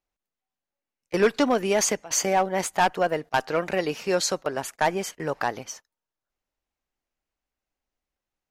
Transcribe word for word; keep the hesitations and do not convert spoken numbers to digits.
El último día se pasea una estatua del patrón religioso por las calles locales.